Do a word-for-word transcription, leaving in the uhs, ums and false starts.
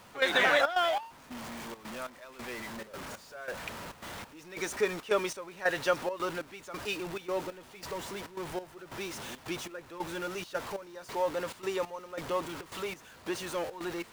Wait, wait, wait. Young elevated niggas. These niggas couldn't kill me, so we had to jump all on the beats. I'm eating, we all gonna feast. Don't sleep, you involved with a beast. Beat you like dogs in a leash. I corny, I score, gonna flee. I'm on them like dogs with the fleas. Bitches on all of they